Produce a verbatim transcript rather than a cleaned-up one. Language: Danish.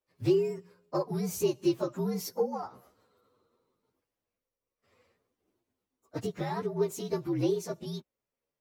ved at udsætte det for Guds ord. Og det gør du, uanset om du læser Bibelen